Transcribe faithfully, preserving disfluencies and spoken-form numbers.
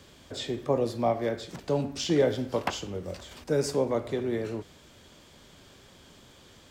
się porozmawiać i tą przyjaźń podtrzymywać. Te słowa kieruję również.